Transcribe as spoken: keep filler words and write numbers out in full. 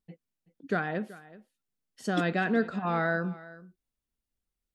drive. So I got in her car